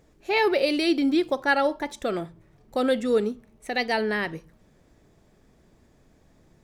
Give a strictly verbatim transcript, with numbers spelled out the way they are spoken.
heewɓe e leydi ndi ko karaw kacitono kono joni Sénégal naaɓe